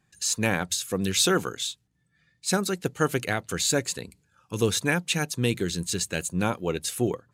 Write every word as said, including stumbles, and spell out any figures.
snaps from their servers. Sounds like the perfect app for sexting, although Snapchat's makers insist that's not what it's for.